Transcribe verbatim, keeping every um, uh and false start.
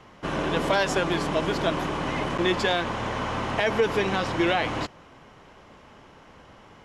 the fire service of this country. Nature, everything has to be right.